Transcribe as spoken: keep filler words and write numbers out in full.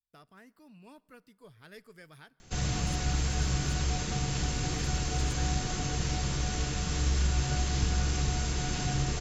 तपाईको म प्रतिको हालैको व्यवहार